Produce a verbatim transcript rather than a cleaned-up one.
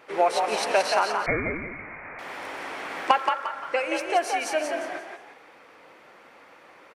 Was ist der Sun? But, but, there is the season